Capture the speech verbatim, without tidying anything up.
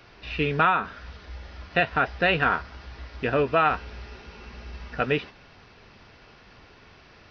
Shema Tehaseha Yehovah Kamish